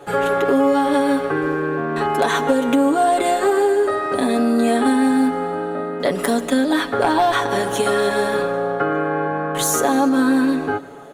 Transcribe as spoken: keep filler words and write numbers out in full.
Berdua, telah berdua dengannya, dan kau telah bahagia bersama